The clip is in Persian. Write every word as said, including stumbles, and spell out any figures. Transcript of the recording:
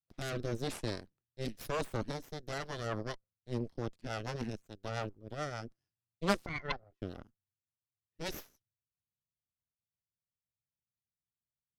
پردازش احساس و حس درد و در واقع انکود کردن حس درد بودن، اینا فعال شدن. حس